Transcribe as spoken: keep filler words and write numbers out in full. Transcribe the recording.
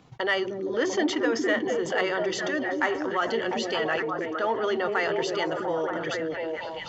And I listened to those sentences. I understood. I, well, I didn't understand. I don't really know if I understand the full understanding.